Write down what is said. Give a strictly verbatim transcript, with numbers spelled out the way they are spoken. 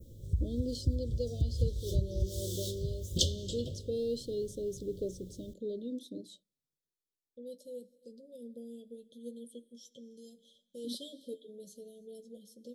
Onun dışında bir de ben şey kullanıyorum orada. Bit ve şey sayısı bir kaset. Sen kullanıyor musunuz? Evet evet dedim ya bayağı böyle düzen oturtmuştum diye. Ee, şey yapıyordum mesela biraz bahsedeyim.